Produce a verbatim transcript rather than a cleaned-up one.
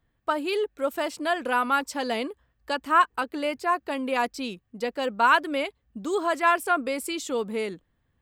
पहिल professional drama छलनि कथा अकलेचा कंड्याची जकर बादमे दू हजार सँ बेसी शो भेल।